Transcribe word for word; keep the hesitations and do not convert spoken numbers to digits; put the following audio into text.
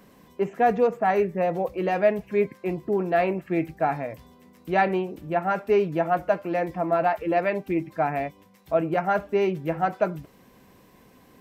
इसका जो साइज है वो eleven feet into nine feet का है, यानी यहाँ से यहाँ तक लेंथ हमारा इलेवन फीट का है और यहाँ से यहाँ तक